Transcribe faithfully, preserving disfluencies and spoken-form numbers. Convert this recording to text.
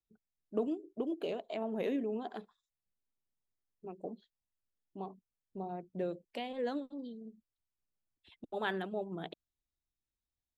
đúng đúng kiểu em không hiểu gì luôn á. Mà cũng mà, mà được cái lớn. Môn Anh là môn mà